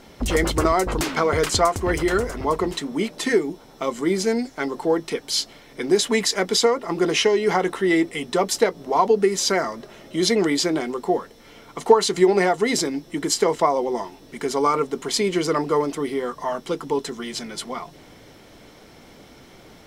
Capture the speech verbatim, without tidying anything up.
James Bernard from Propellerhead Software here, and welcome to week two of Reason and Record Tips. In this week's episode, I'm going to show you how to create a dubstep wobble-based sound using Reason and Record. Of course, if you only have Reason, you could still follow along, because a lot of the procedures that I'm going through here are applicable to Reason as well.